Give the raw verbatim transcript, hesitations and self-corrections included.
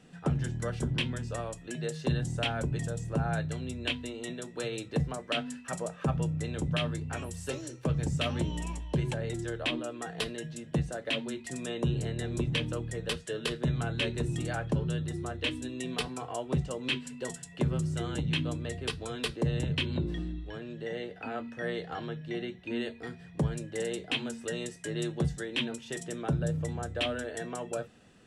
I'm just brushing rumors off, leave that shit aside, bitch I slide, don't need nothing in the way, that's my ride, hop up, hop up in the Rari, I don't say fucking sorry, bitch I exert all of my energy, this I got way too many enemies, that's okay, they're still living my legacy, I told her this my destiny, mama always told me, don't give up son, you gon' make it one day, mm. One day I pray I'ma get it, get it, uh. One day I'ma slay and spit it, what's written, I'm shifting my life for my daughter and my wife.